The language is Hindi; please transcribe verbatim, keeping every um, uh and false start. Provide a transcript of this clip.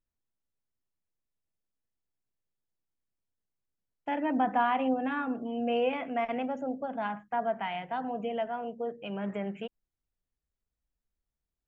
सर मैं बता रही हूँ ना। मैं मैंने बस उनको रास्ता बताया था, मुझे लगा उनको इमरजेंसी।